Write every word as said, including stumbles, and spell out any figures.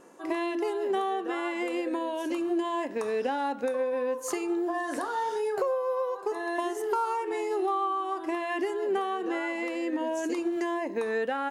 And in the May morning I heard a bird sing, as I may walk, as I may walk. And in the May morning I heard a